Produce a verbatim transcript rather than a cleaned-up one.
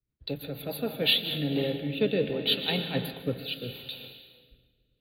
Der Verfasser verschiedener Lehrbücher der deutschen Einheitskurzschrift.